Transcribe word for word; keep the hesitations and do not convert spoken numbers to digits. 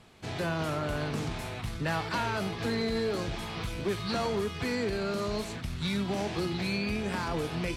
done. Now I'm thrilled with lower bills. You won't believe how it makes